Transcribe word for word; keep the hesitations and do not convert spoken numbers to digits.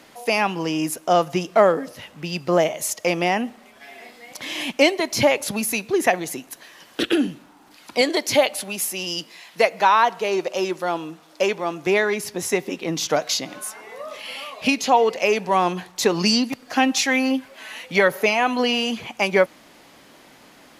families of the earth be blessed. Amen. Amen. In the text we see, please have your seats. In the text we see that God gave Abram, Abram very specific instructions. He told Abram to leave your country, your family, and your